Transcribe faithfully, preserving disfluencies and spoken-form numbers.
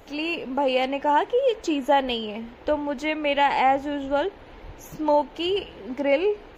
भैया ने कहा कि ये चीज़ा नहीं है, तो मुझे मेरा एज यूजुअल स्मोकी ग्रिल